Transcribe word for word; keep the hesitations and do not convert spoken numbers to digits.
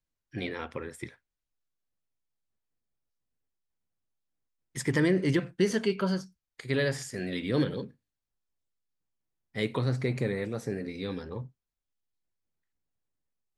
ni nada por el estilo. Es que también eh, yo pienso que hay cosas que hay que leerlas en el idioma, ¿no? Hay cosas que hay que leerlas en el idioma, ¿no?